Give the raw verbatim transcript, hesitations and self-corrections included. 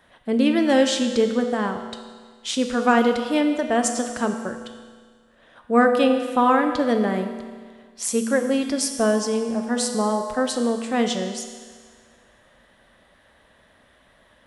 And even though she did without, she provided him the best of comfort, working far into the night, secretly disposing of her small personal treasures